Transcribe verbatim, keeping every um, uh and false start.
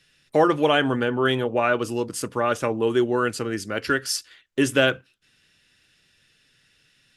part of what I'm remembering and why I was a little bit surprised how low they were in some of these metrics is that